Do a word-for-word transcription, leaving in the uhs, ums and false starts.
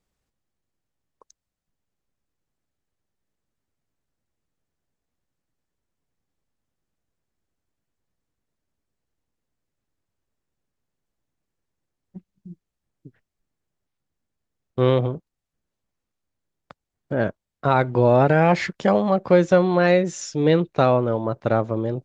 Uhum. É. Agora acho que é uma coisa mais mental, né? Uma trava mental.